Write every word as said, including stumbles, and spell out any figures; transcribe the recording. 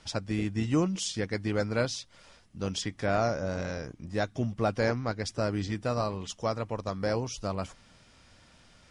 passat dilluns, i aquest divendres doncs sí que eh, ja completem aquesta visita dels quatre portaveus de les...